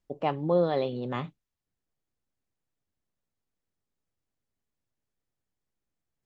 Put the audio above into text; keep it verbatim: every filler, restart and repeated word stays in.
โปรแกรมเมอร์อะไรอย่างงี้ไหม